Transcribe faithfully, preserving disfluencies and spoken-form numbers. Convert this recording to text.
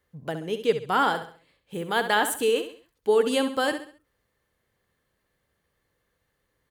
بننے کے بعد ہیما داس کے پوڈیم پر